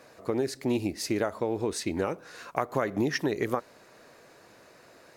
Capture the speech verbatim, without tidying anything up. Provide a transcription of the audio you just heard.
Konec knihy Sirachovho syna, ako aj dnešnej evangelii